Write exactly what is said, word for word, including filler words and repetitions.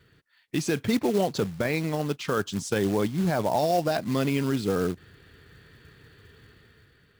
He said, people want to bang on the church and say, well, you have all that money in reserve.